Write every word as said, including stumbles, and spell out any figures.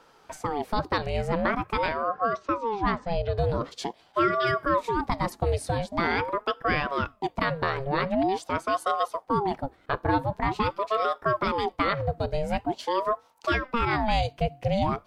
Em Fortaleza, Maracanã, Roças e Juazeiro do Norte. Reunião conjunta das comissões da Agropecuária e Trabalho, Administração e Serviço Público aprova o projeto de lei complementar do Poder Executivo que altera a lei que cria